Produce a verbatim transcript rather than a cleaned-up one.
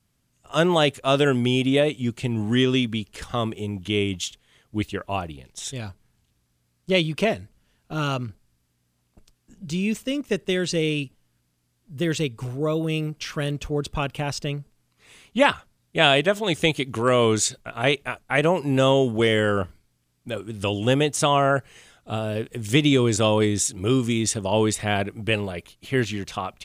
unlike other media, you can really become engaged with your audience. Yeah. Yeah, you can. Um, do you think that there's a there's a growing trend towards podcasting? Yeah. Yeah, I definitely think it grows. I I don't know where the, the limits are. Uh, video is always, movies have always had been like, here's your top